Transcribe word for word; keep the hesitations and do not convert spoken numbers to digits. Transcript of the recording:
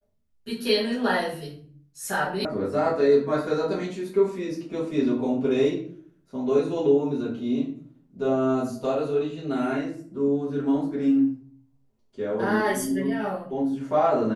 pequeno e leve, sabe? Exato, exato, aí- mas foi exatamente isso que eu fiz. O que que eu fiz? Eu comprei, são dois volumes aqui, das histórias originais dos Irmãos Grimm, que é a origem Ah, isso é dos legal. contos de fada, né?